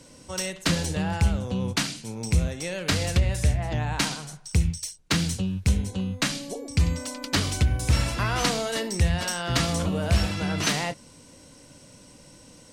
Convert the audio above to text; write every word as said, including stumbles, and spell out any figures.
Wanted to know, were you really there? I wanna know what my magic